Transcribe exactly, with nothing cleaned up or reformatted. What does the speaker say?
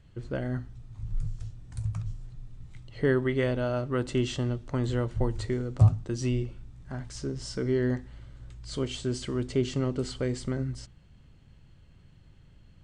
there. Here we get a rotation of zero point zero four two about the z axis. So here switch this to rotational displacements.